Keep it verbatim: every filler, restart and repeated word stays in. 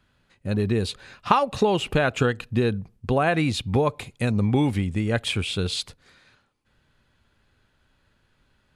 And it is. How close, Patrick, did Blatty's book and the movie, The Exorcist,